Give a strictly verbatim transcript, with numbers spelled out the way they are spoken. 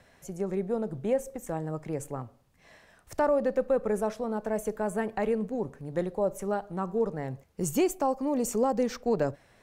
Сидел ребенок без специального кресла. Второе ДТП произошло на трассе Казань-Оренбург, недалеко от села Нагорное. Здесь столкнулись «Лада» и «Шкода».